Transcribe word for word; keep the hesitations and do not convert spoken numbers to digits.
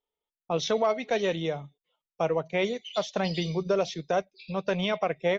El seu avi callaria, però aquell estrany vingut de la ciutat no tenia per què